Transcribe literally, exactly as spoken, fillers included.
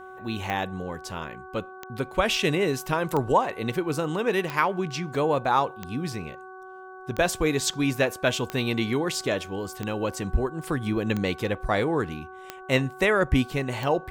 we had more time. But the question is, time for what? And if it was unlimited, how would you go about using it? The best way to squeeze that special thing into your schedule is to know what's important for you and to make it a priority. And therapy can help